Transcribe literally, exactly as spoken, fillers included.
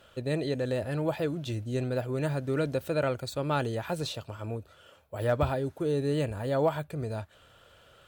eedeyn iyo dhaleecin waxay u jeediyeen madaxweynaha dowladda federaalka Soomaaliya Xasan Sheekh Maxamuud. waxyaabaha ay ku eedeeyeen ayaa waxa kamid ah